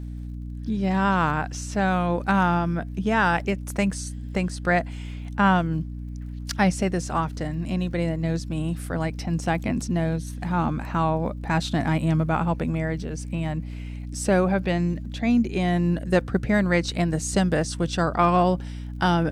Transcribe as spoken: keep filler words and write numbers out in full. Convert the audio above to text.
Yeah. So, um, yeah, it's thanks, thanks, Britt. Um, I say this often. Anybody that knows me for like ten seconds knows um, how passionate I am about helping marriages. And so have been trained in the Prepare, Enrich, and the SYMBIS, which are all um,